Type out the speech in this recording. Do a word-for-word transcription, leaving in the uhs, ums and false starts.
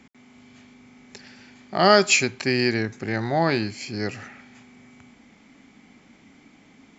а четыре прямой эфир